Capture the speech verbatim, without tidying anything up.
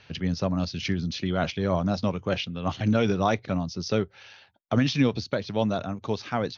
to be in someone else's shoes until you actually are. And that's not a question that I know that I can answer. So I'm interested in your perspective on that, and of course how it's